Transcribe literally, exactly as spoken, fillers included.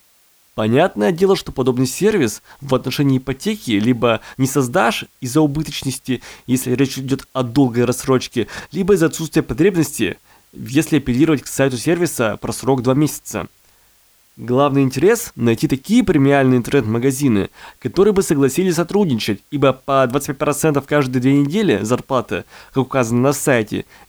Понятное дело, что подобный сервис в отношении ипотеки либо не создашь из-за убыточности, если речь идет о долгой рассрочке, либо из-за отсутствия потребности, если апеллировать к сайту сервиса про срок два месяца. Главный интерес – найти такие премиальные интернет-магазины, которые бы согласились сотрудничать, ибо по двадцать пять процентов каждые две недели зарплаты, как указано на сайте,